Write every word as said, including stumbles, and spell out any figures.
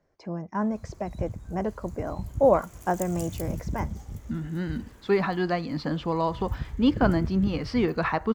to an unexpected medical bill or other major expense。嗯哼，所以他就在延伸说咯，说你可能今天也是有一个还不